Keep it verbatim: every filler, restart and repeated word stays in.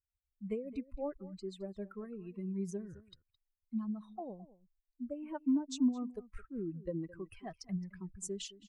Their deportment is rather grave and reserved, and on the whole, they have much more of the prude than the coquette in their composition.